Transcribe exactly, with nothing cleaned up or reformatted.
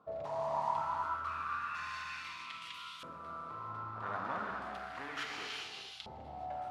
Роман Глушко.